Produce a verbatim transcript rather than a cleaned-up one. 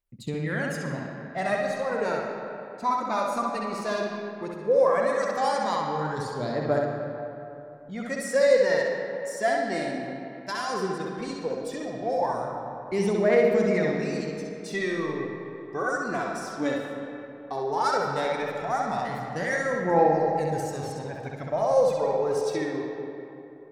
tune your instrument. And I just wanted to talk about something you said with war. I never thought about war this way, but you could say that sending thousands of people to war is a way for the elite to burden us with a lot of negative karma. If their role in the system, if the cabal's role is to